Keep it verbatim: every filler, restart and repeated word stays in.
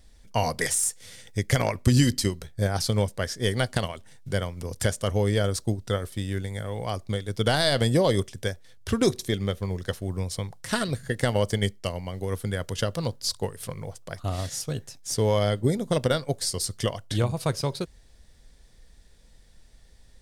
A B:s kanal på YouTube, alltså Northbikes egna kanal, där de då testar hojar och skotrar, fyrhjulingar och allt möjligt. Och där har även jag gjort lite produktfilmer från olika fordon som kanske kan vara till nytta om man går och funderar på att köpa något skoj från Northbike. Ah, sweet. Så gå in och kolla på den också, såklart. Jag har faktiskt också